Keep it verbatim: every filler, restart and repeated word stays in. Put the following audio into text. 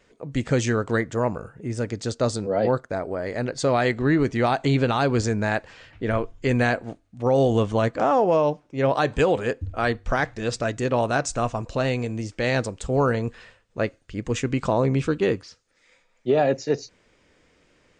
because you're a great drummer. He's like, it just doesn't right. work that way. And so I agree with you. I, even I was in that, you know, in that role of like, oh, well, you know, I built it. I practiced. I did all that stuff. I'm playing in these bands. I'm touring. Like, people should be calling me for gigs. Yeah, it's, it's,